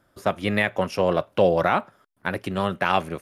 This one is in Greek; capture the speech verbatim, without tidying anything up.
θα βγει νέα κονσόλα τώρα, ανακοινώνεται αύριο